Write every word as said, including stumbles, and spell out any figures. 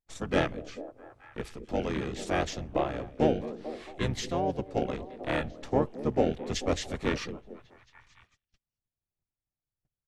For damage, if the pulley is fastened by a bolt, install the pulley and torque the bolt to specification.